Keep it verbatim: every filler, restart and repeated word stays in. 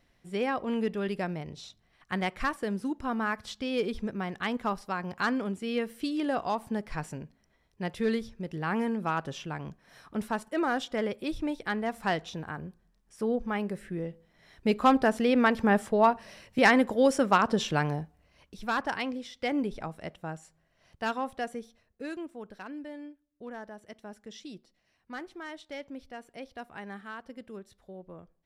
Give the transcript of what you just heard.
Sehr ungeduldiger Mensch. An der Kasse im Supermarkt stehe ich mit meinem Einkaufswagen an und sehe viele offene Kassen. Natürlich mit langen Warteschlangen. Und fast immer stelle ich mich an der falschen an. So mein Gefühl. Mir kommt das Leben manchmal vor wie eine große Warteschlange. Ich warte eigentlich ständig auf etwas. Darauf, dass ich irgendwo dran bin oder dass etwas geschieht. Manchmal stellt mich das echt auf eine harte Geduldsprobe.